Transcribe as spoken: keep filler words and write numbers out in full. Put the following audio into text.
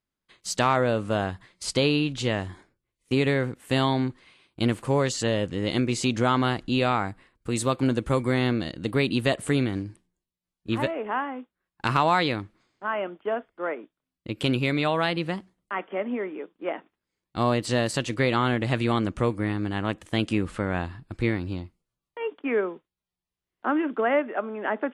star of uh, stage, uh, theater, film, and of course uh, the N B C drama E R. Please welcome to the program the great Yvette Freeman. Yvette, hey, hi. Uh, how are you? I am just great. Uh, can you hear me all right, Yvette? I can hear you, yes. Oh, it's uh, such a great honor to have you on the program, and I'd like to thank you for uh, appearing here. Thank you. I'm just glad. I mean, I thought